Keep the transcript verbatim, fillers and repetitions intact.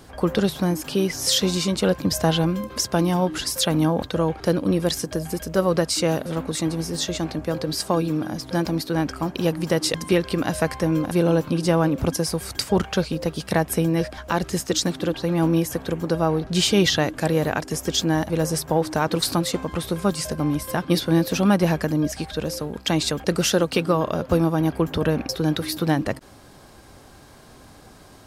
Kultury Studenckiej z sześćdziesięcioletnim stażem, wspaniałą przestrzenią, którą ten uniwersytet zdecydował dać się w roku tysiąc dziewięćset sześćdziesiątym piątym swoim studentom i studentkom. Jak widać, wielkim efektem wieloletnich działań i procesów twórczych i takich kreacyjnych, artystycznych, które tutaj miały miejsce, które budowały dzisiejsze kariery artystyczne, wiele zespołów, teatrów, stąd się po prostu wywodzi z tego miejsca. Nie wspominając już o mediach akademickich, które są częścią tego szerokiego pojmowania kultury studentów i studentek.